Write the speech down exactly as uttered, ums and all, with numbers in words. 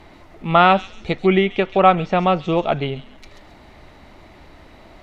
মাছ, ভেকুলী, কেঁকোৰা, মিছা মাছ, জোক আদি।